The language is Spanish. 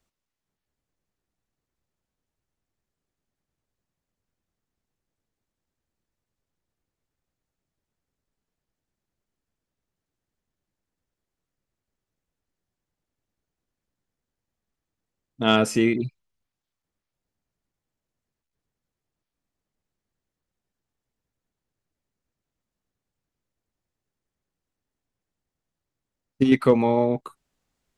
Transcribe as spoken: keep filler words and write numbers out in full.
Ah, sí. Sí, como,